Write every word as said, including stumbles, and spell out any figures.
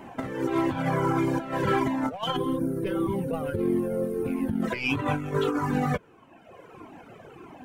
Walk down by